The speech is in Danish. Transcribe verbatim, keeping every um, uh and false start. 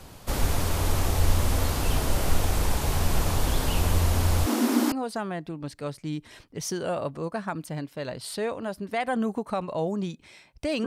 Hos ham, at du måske også lige sidder og vugger ham, til han falder i søvn, og sådan, hvad der nu kunne komme oveni. Det er ingen